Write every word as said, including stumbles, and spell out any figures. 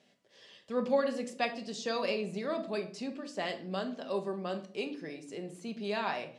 The report is expected to show a zero point two percent month-over-month increase in C P I,